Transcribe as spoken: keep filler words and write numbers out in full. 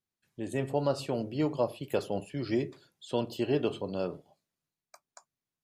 Les informations biographiques à son sujet sont tirées de son œuvre.